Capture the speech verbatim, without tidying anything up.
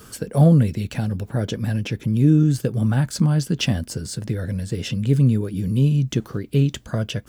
that only the accountable project manager can use that will maximize the chances of the organization giving you what you need to create project